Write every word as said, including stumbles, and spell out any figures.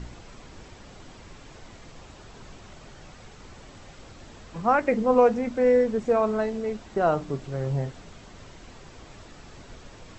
हाँ, टेक्नोलॉजी पे जैसे ऑनलाइन में क्या सोच रहे हैं?